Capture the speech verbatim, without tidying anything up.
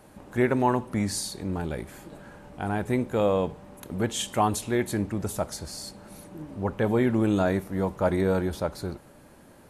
great amount of peace in my life, and I think uh, which translates into the success. Whatever you do in life, your career, your success,